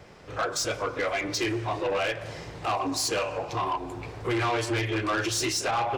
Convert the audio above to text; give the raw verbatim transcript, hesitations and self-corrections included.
the parts that we're going to on the way. Um, so um, we can always make an emergency stop